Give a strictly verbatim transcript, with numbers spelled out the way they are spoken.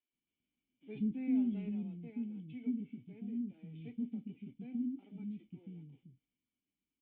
Beste aldaera batean atxilotu zuten eta exekutatu zuten armak zituelako.